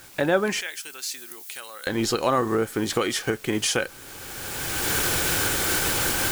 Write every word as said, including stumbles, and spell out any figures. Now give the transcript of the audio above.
And then when she actually does see the real killer, and he's like on a roof, and he's got his hook, and he just like,